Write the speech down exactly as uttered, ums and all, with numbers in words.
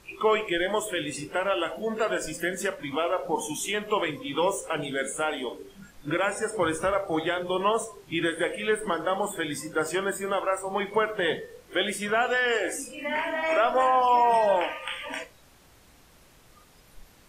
Y queremos felicitar a la Junta de Asistencia Privada por su ciento veintidós aniversario. Gracias por estar apoyándonos y desde aquí les mandamos felicitaciones y un abrazo muy fuerte. ¡Felicidades! ¡Felicidades! ¡Bravo!